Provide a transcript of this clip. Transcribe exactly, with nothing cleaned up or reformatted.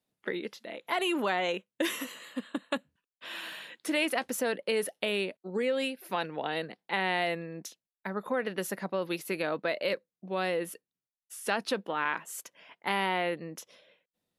for you today. Anyway, today's episode is a really fun one, and I recorded this a couple of weeks ago, but it was such a blast, and